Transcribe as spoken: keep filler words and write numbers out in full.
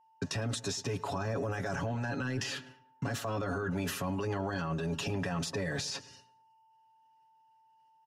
Attempts to stay quiet when I got home that night, my father heard me fumbling around and came downstairs.